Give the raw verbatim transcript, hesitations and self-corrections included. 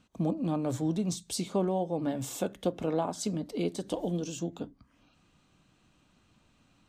Ik moet naar een voedingspsycholoog om mijn fucked-up relatie met eten te onderzoeken.